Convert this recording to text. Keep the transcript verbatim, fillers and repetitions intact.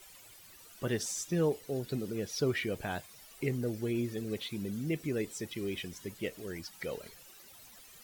but is still ultimately a sociopath in the ways in which he manipulates situations to get where he's going.